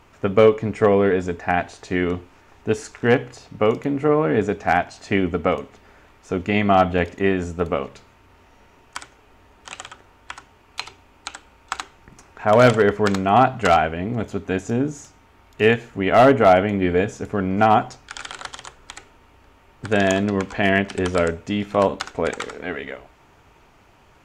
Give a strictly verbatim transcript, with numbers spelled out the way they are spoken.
the boat controller is attached to, the script boat controller is attached to the boat. So game object is the boat. However, if we're not driving, that's what this is. If we are driving, do this. If we're not, then we're parent is our default player. There we go.